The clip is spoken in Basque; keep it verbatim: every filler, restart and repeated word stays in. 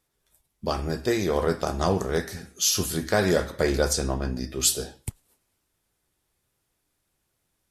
Barnetegi horretan haurrek sufrikarioak pairatzen omen dituzte.